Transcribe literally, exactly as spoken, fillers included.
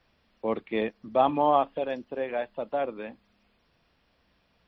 porque vamos a hacer entrega esta tarde